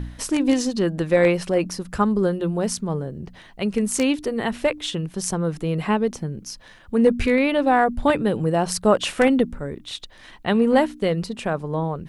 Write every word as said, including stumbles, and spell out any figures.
He visited the various lakes of Cumberland and Westmoreland and conceived an affection for some of the inhabitants when the period of our appointment with our Scotch friend approached, and we left them to travel on.